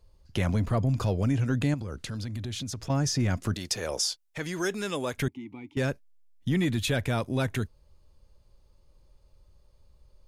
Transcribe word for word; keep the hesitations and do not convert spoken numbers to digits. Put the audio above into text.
Gambling problem? Call one eight hundred gambler. Terms and conditions apply. See app for details. Have you ridden an electric e-bike yet? You need to check out Lectric.